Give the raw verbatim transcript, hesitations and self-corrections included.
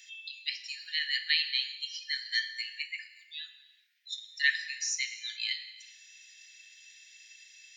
Investidura de reina indígena durante el mes de junio. Sus trajes ceremoniales.